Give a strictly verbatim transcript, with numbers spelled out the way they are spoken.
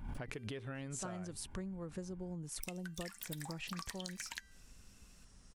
I could get her inside. Signs of spring were visible in the swelling buds and rushing torrents.